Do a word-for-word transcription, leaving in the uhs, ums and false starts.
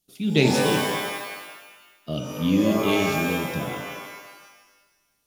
A few days later. A few days later.